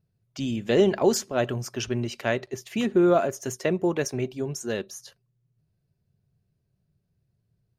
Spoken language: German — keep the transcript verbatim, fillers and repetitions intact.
Die Wellenausbreitungsgeschwindigkeit ist viel höher als das Tempo des Mediums selbst.